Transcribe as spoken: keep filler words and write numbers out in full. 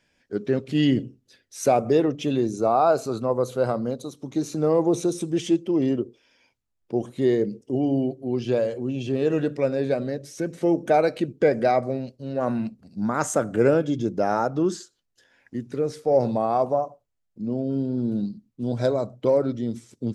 Eu tenho que saber utilizar essas novas ferramentas, porque senão eu vou ser substituído. Porque o, o, ge- o engenheiro de planejamento sempre foi o cara que pegava um- uma massa grande de dados e transformava num, num relatório de inf-